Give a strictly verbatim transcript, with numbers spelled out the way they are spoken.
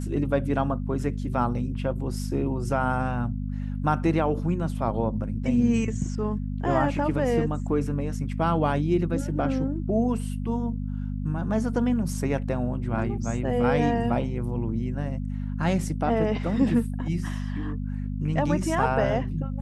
ele vai virar uma coisa equivalente a você usar material ruim na sua obra, entende? Isso. Eu é, acho talvez. que vai ser uma coisa meio assim, tipo, ah, o A I ele vai uhum. ser baixo custo, mas, mas eu também não sei até onde o A I vai, sei, vai, é. vai evoluir, né? Ah, esse papo é, é tão difícil, ninguém é muito sabe. Em aberto, né?